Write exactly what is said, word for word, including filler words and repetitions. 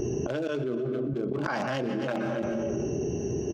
เออเดี๋ยวเดี๋ยวกูถ่ายให้เดี๋ยวกัน